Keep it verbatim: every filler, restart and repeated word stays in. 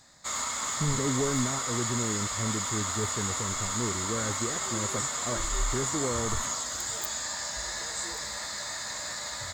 they were not originally intended to exist in the same continuity. Whereas the X-Men, it's like, all right, here's the world.